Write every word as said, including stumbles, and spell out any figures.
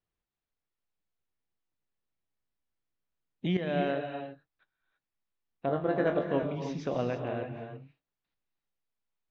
Iya, karena mereka dapat komisi soalnya kan.